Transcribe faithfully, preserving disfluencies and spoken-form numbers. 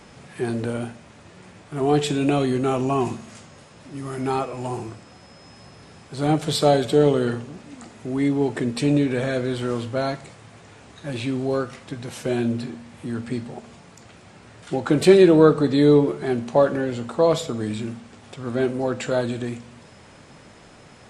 And, uh, and I want you to know you're not alone. You are not alone. As I emphasized earlier, we will continue to have Israel's back as you work to defend your people. We'll continue to work with you and partners across the region to prevent more tragedy